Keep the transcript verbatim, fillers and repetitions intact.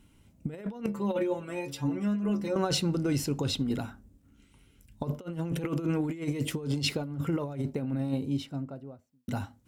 매번 그 어려움에 정면으로 대응하신 분도 있을 것입니다. 어떤 형태로든 우리에게 주어진 시간은 흘러가기 때문에 이 시간까지 왔습니다.